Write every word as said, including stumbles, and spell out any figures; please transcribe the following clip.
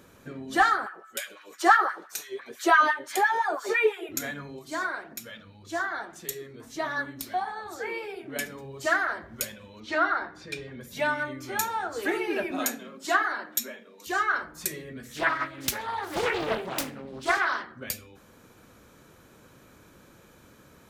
John, John, John Tully, Reynolds, John, Reynolds, John, Timothy, John Tully, Reynolds, John, Reynolds, John, Timothy, John Tully, Freedom, John, Reynolds, John, Timothy, John Tully, John, Reynolds.